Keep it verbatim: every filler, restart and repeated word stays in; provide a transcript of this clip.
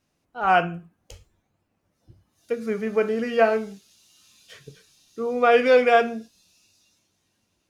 อ่านหนังสือพิมพ์วันนี้หรือยังรู้ไหมเรื่องนั้น